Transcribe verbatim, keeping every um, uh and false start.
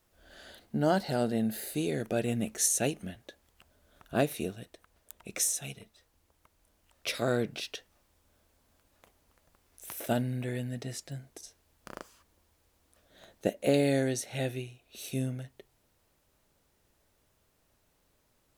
Not held in fear, but in excitement. I feel it. Excited. Charged. Thunder in the distance. The air is heavy, humid.